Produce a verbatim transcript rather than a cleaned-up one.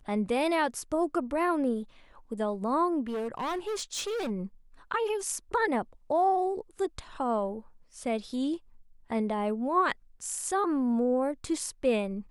And then out spoke a brownie with a long beard on his chin. "I have spun up all the tow," said he, "and I want some more to spin."